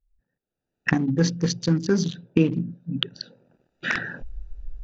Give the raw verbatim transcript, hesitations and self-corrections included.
and this distance is eighty meters.